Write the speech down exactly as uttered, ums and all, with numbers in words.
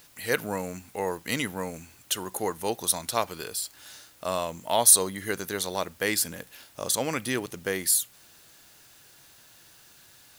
headroom or any room to record vocals on top of this. Um, also, you hear that there's a lot of bass in it. Uh, so I want to deal with the bass.